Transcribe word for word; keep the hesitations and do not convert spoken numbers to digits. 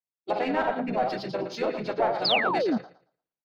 La feina ha continuat sense interrupció fins a quarts de nou del vespre.